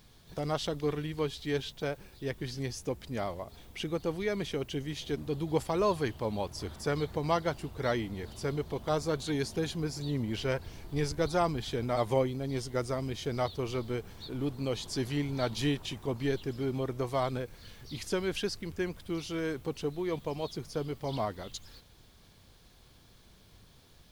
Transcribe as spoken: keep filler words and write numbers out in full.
ta nasza gorliwość jeszcze jakoś nie stopniała. Przygotowujemy się oczywiście do długofalowej pomocy. Chcemy pomagać Ukrainie, chcemy pokazać, że jesteśmy z nimi, że nie zgadzamy się na wojnę, nie zgadzamy się na to, żeby ludność cywilna, dzieci, kobiety były mordowane i chcemy wszystkim tym, którzy potrzebują pomocy, chcemy pomagać.